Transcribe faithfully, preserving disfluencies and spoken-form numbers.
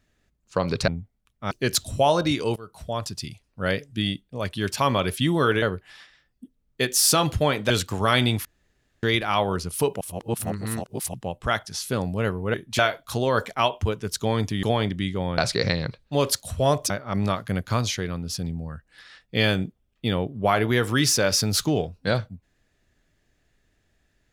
from the tech. Uh, it's quality over quantity, right? Be like you're talking about, if you were to ever, at some point that is grinding for eight hours of football, football, mm-hmm. football, football practice, film, whatever, whatever, that caloric output that's going through, going to be going. Basket hand. Well, it's quant. I'm not going to concentrate on this anymore. And, you know, why do we have recess in school? Yeah.